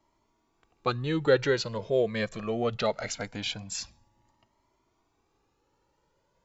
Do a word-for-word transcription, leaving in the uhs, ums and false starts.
but new graduates on the whole may have to lower job expectations.